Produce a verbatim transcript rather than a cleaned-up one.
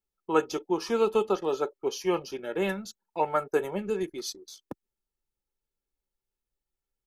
l'execució de totes les actuacions inherents al manteniment d'edificis.